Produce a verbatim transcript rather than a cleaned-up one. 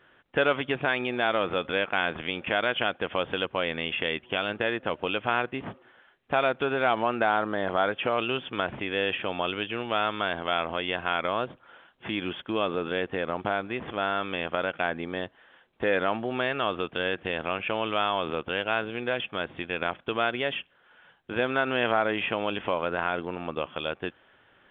ترافیک سنگین در آزادراه قزوین کرج خط فاصله پایانه شهید کلانتری تا پل فردیس. تردد روان در محور چالوس مسیر شمال به جنوب و محورهای هراز، فیروزکوه آزادراه تهران پردیس و محور قدیم تهران بومن، آزادراه تهران شمال و آزادراه قزوین دشت مسیر رفت و برگشت. ضمناً محورهای شمالی فاقد هر گونه مداخلات